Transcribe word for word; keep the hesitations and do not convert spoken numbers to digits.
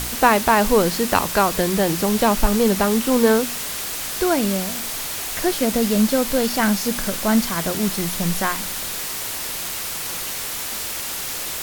拜拜或者是祷告等等宗教方面的帮助呢？对耶，科学的研究对象是可观察的物质存在。